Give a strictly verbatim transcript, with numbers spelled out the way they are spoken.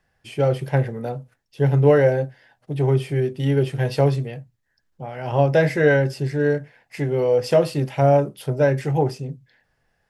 需要去看什么呢？其实很多人就会去第一个去看消息面啊，然后但是其实这个消息它存在滞后性。